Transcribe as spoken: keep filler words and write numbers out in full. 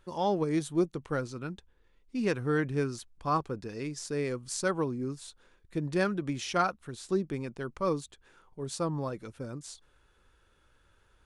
always with the president. He had heard his Papa Day say of several youths condemned to be shot for sleeping at their post or some like offense.